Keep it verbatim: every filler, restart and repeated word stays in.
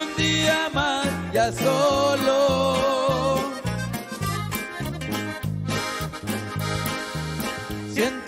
Un día más ya solo. Siento